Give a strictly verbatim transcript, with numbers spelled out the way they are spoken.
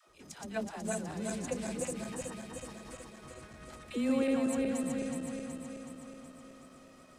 저녁